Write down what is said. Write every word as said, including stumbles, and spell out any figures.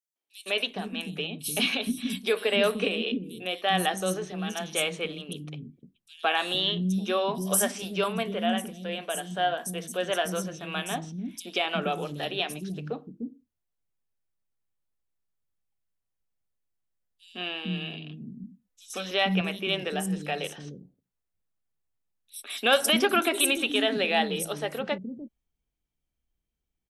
Médicamente, yo creo que neta las doce semanas ya es el límite. Para mí, yo, o sea, si yo me enterara que estoy embarazada después de las doce semanas, ya no lo abortaría, ¿me explico? Mm, pues ya que me tiren de las escaleras. No, de hecho creo que aquí ni siquiera es legal, ¿eh? O sea, creo que